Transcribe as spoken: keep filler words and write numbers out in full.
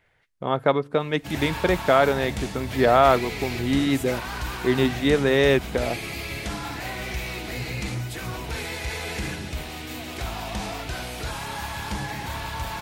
Então acaba ficando meio que bem precário, né? Questão de água, comida, energia elétrica.